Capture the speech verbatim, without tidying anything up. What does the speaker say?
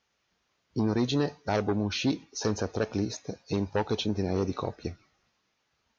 In origine l'album uscì senza tracklist e in poche centinaia di copie.